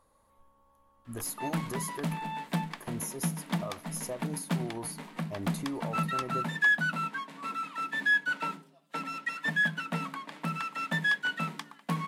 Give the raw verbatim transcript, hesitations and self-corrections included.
The school district consists of seven schools and two alternative